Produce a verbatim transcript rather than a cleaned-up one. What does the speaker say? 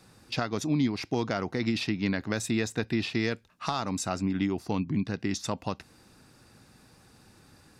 Az uniós polgárok egészségének veszélyeztetéséért háromszáz millió font büntetést szabhat.